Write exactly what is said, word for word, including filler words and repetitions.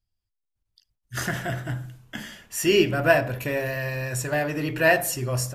Sì, vabbè, perché se vai a vedere i prezzi costa